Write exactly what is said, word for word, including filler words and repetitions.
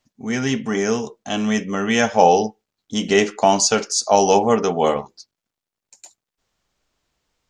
Willie Brill, and with Maria Hall, he gave concerts all over the world.